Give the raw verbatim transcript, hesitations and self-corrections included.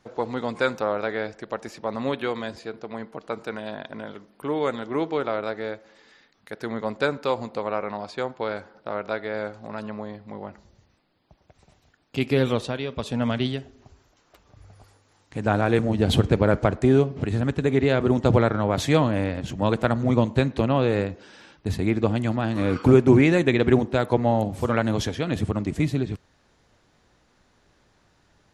Pues muy contento, la verdad que estoy participando mucho, me siento muy importante en el, en el club, en el grupo, y la verdad que, que estoy muy contento, junto con la renovación, pues la verdad que es un año muy, muy bueno. Quique del Rosario, Pasión Amarilla. ¿Qué tal, Ale? Mucha suerte para el partido. Precisamente te quería preguntar por la renovación. Eh, supongo que estarás muy contento, ¿no?, de, de seguir dos años más en el club de tu vida, y te quería preguntar cómo fueron las negociaciones, si fueron difíciles. Si...